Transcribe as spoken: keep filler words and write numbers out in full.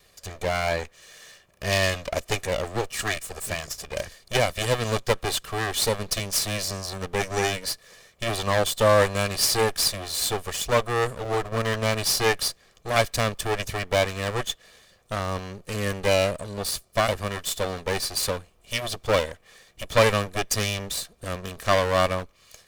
guy, and I think a, a real treat for the fans today. Yeah, if you haven't looked up his career, seventeen seasons in the big leagues. He was an All-Star in ninety-six. He was a Silver Slugger Award winner in ninety-six. Lifetime two eighty-three batting average, um, and uh, almost five hundred stolen bases. So he was a player. He played on good teams um, in Colorado.